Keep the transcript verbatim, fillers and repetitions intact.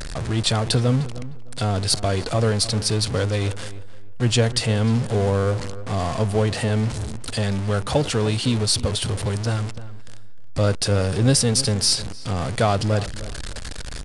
uh, reach out to them, uh, despite other instances where they reject him or uh, avoid him, and where culturally he was supposed to avoid them. But uh, in this instance, uh, God led